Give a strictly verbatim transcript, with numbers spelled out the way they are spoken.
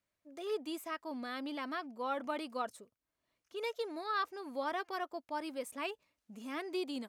पर्दै दिशाको मामिलामा गडबडी गर्छु किनकि म आफ्नो वरपरको परिवेशलाई ध्यान दिँदिनँ।